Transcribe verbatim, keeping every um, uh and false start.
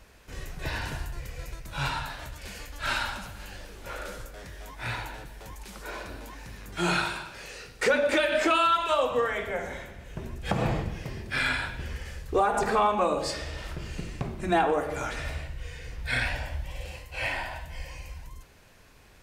Combo breaker. Lots of combos in that workout.